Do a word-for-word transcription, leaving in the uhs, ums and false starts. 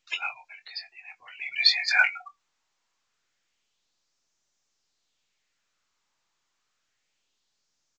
esclavo que el que se tiene por libre sin serlo.